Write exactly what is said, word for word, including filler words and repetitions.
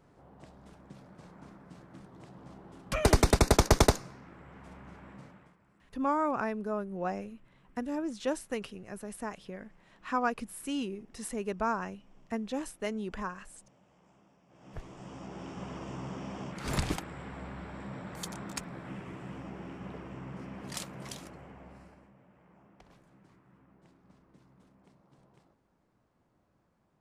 Tomorrow I am going away, and I was just thinking as I sat here how I could see you to say goodbye, and just then you passed.